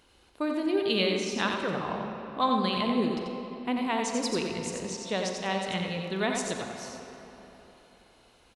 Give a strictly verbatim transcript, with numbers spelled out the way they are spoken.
For the newt is, after all, only a newt, and has his weaknesses just as any of the rest of us.